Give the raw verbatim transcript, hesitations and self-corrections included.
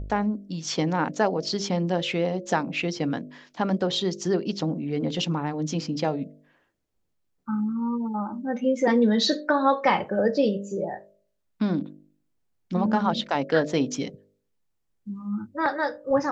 单以前啊，在我之前的学长学姐们，他们都是只有一种语言，也就是马来文进行教育。哦，那听起来你们是刚好改革了这一届。嗯，我们刚好是嗯，改革这一届。哦，那那我想。